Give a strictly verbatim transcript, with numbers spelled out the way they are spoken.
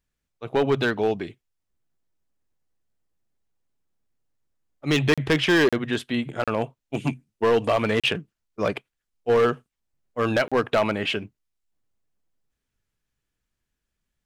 Like, what would their goal be? I mean, big picture, it would just be, I don't know, world domination, like, or or network domination.